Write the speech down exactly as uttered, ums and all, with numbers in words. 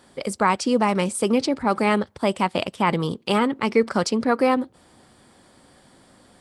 is brought to you by my signature program, Play Cafe Academy, and my group coaching program,